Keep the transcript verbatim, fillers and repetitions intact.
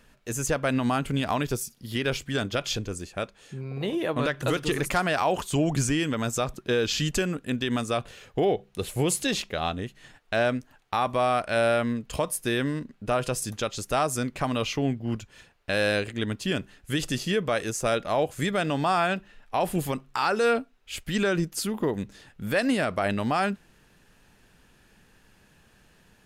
es ist ja bei einem normalen Turnier auch nicht, dass jeder Spieler einen Judge hinter sich hat. Nee, aber... Und da, wird, also, das kann man ja auch so gesehen, wenn man sagt, äh, cheaten, indem man sagt, oh, das wusste ich gar nicht. Ähm, aber ähm, trotzdem, dadurch, dass die Judges da sind, kann man das schon gut äh, reglementieren. Wichtig hierbei ist halt auch, wie bei normalen, Aufruf von alle Spieler, die zugucken. Wenn ihr bei normalen